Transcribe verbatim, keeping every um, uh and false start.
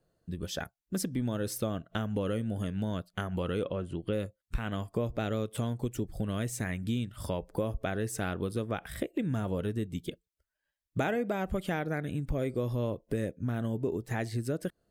باشن، مثل بیمارستان، انبارهای مهمات، انبارهای آذوقه، پناهگاه برای تانک و توپخونه‌های سنگین، خوابگاه برای سربازا و خیلی موارد دیگه. برای برپا کردن این پایگاه‌ها به منابع و تجهیزات